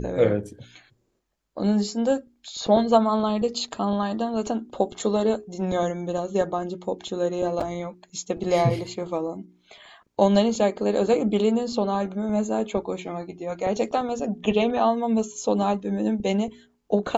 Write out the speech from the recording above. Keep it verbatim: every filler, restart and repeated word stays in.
severim. Evet. Onun dışında son zamanlarda çıkanlardan zaten popçuları dinliyorum biraz. Yabancı popçuları, yalan yok. İşte Billie Eilish'i falan. Onların şarkıları, özellikle Billie'nin son albümü mesela çok hoşuma gidiyor. Gerçekten mesela Grammy almaması son albümünün beni o